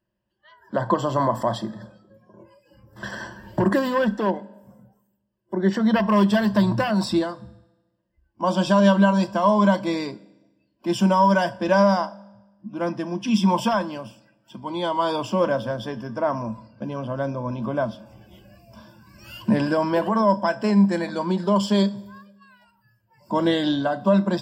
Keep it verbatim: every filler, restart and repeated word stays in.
las cosas son más fáciles. ¿Por qué digo esto? Porque yo quiero aprovechar esta instancia, más allá de hablar de esta obra que, que es una obra esperada durante muchísimos años. Se ponía más de dos horas en hacer este tramo, veníamos hablando con Nicolás. En el, me acuerdo patente en el dos mil doce con el actual presidente